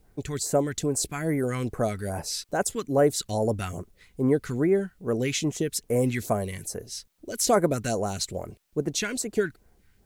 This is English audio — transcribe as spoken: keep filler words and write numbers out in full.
towards summer to inspire your own progress. That's what life's all about, in your career, relationships, and your finances. Let's talk about that last one. With the Chime Secured...